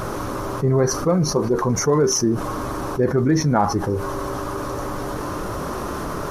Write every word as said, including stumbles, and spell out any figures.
In response of the controversy, they published an article.